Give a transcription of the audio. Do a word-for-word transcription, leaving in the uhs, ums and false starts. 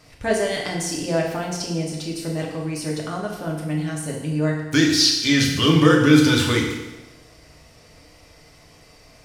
President and C E O at Feinstein Institutes for Medical Research on the phone from Manhasset, New York. This is Bloomberg Business Week.